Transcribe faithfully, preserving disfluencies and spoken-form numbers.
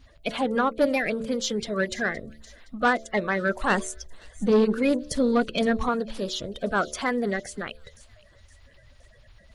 It had not been their intention to return, but, at my request, they agreed to look in upon the patient about ten the next night.